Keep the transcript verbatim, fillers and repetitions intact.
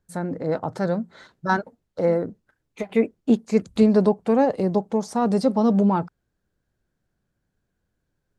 Sen e, atarım. Ben e, çünkü ilk gittiğimde doktora e, doktor sadece bana bu marka